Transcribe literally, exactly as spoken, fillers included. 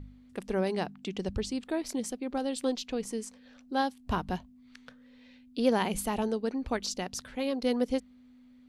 of throwing up due to the perceived grossness of your brother's lunch choices. Love, Papa. Eli sat on the wooden porch steps, crammed in with his